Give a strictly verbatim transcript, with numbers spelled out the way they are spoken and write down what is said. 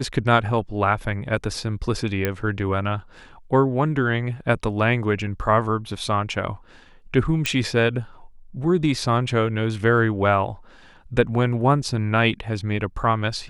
could not help laughing at the simplicity of her duenna, or wondering at the language and proverbs of Sancho, to whom she said, "Worthy Sancho knows very well that when once a knight has made a promise,